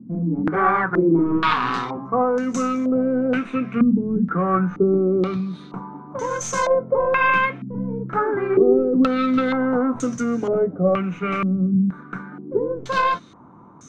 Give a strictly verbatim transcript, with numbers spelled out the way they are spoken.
and every night I will listen to my conscience. Listen politically. I will listen to my conscience.